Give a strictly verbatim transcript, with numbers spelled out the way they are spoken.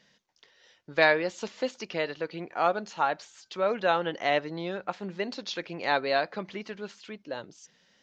Various sophisticated-looking urban types stroll down an avenue of a vintage-looking area completed with street lamps.